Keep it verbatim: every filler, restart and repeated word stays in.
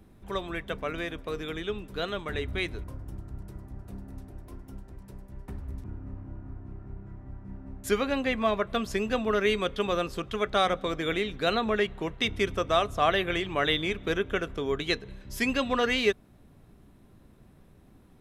குளம் உள்ளிட்ட பல்வேறு பகுதிகளிலும் கனமழை பெய்தது. சிவகங்கை மாவட்டம் சிங்கமுனரி மற்றும் அதன் சுற்றுவட்டார பகுதிகளில் கனமழை கொட்டி தீர்த்ததால் சாலைகளில் மழைநீர் பெருக்கெடுத்து ஓடியது. சிங்கமுனரி